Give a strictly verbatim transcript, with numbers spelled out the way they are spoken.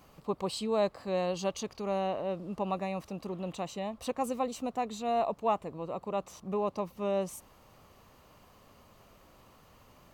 ciepły posiłek, rzeczy, które pomagają w tym trudnym czasie. Przekazywaliśmy także opłatek, bo akurat było to w